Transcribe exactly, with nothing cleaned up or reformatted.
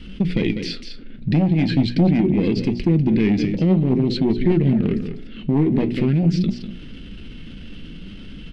The Fates. Deities whose duty it was to thread the days of all mortals who appeared on earth, were it but for an instant.